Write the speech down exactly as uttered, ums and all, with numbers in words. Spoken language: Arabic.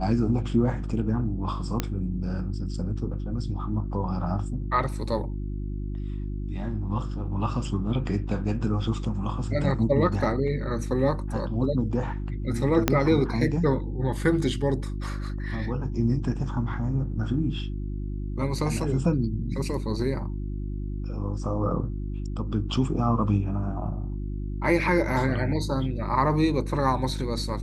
عايز اقول لك في واحد كده بيعمل ملخصات للمسلسلات والافلام اسمه محمد طاهر، عارفه؟ عارفه طبعا. بيعمل ملخص ملخص لدرجة انت بجد لو شفت الملخص انت انا هتموت من اتفرجت الضحك. عليه انا اتفرجت هتموت من اتفرجت الضحك ان انت اتفرجت عليه تفهم وضحكت حاجة. وما فهمتش برضه. ما بقول لك ان انت تفهم حاجة مفيش. لا، انا مسلسل اساسا مسلسل فظيع. آه، صعب قوي. طب بتشوف ايه عربي؟ انا اي حاجه، يعني بصراحة. مثلا عربي بتفرج على مصري بس.